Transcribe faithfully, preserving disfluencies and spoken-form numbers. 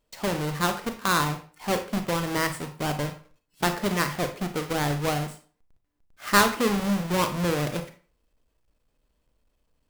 told me how could I help people on a massive level if I could not help people where I was? How can you want more if